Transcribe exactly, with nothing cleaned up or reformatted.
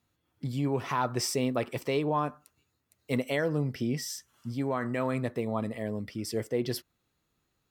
you have the same, like if they want an heirloom piece, you are knowing that they want an heirloom piece, or if they just